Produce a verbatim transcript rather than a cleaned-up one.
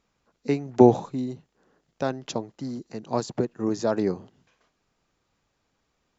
Eng Boh Kee Tan Chong Tee and Osbert Rozario